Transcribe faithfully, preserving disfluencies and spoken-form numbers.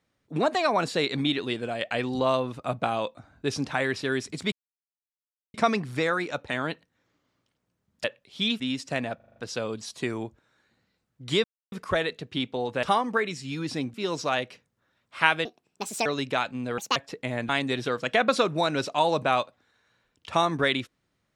One thing I want to say immediately that I, I love about this entire series, it's becoming very apparent that he these ten episodes to give credit to people that Tom Brady's using feels like haven't necessarily gotten the respect and time they deserve. Like episode one was all about Tom Brady